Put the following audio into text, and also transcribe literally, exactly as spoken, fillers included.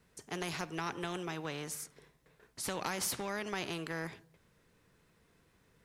and they have not known my ways. So I swore in my anger,